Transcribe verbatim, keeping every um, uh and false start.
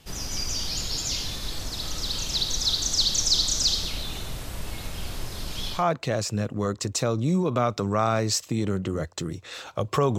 Podcast network to tell you about the Rise Theater Directory, a program